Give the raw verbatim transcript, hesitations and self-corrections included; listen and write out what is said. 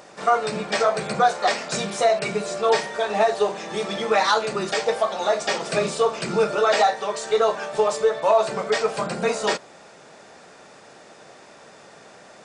Currently, we be rubbing you rest like cheap sad niggas is known for cutting heads off. Leaving you in alleyways with their fucking legs on his face off. You wouldn't be like that dog skittle for a spit bars, but rip your fucking face off.